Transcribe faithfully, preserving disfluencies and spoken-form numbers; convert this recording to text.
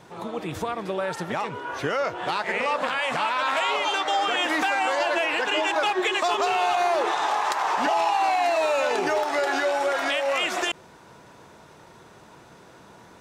Goed ervaren de laatste weekend. Ja, sure. Daar kan klappen. Hij ja, had een hele mooie spel. Deze drie de top in de kom. Jongen, jongen, jongen.